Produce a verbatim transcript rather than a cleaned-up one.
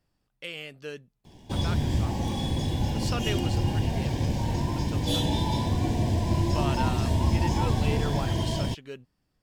And the not the Sunday was a pretty damn good until Sunday. But uh, we'll get into it later why it was such a good